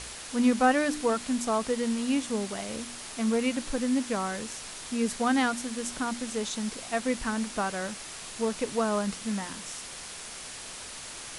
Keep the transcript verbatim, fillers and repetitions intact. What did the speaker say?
When your butter is worked and salted in the usual way and ready to put in the jars, use one ounce of this composition to every pound of butter. Work it well into the mass.